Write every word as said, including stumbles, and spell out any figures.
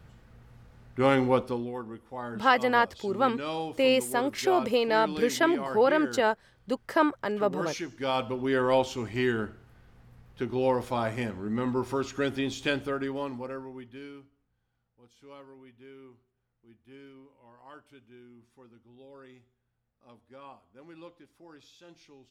भाजनात् पूर्वं ते संक्षोभेन भृशं घोरं च दुःखम् अन्वभवन्. To glorify him. Remember First Corinthians ten thirty-one, whatever we do, whatsoever we do, we do or are to do for the glory of God. Then we looked at four essentials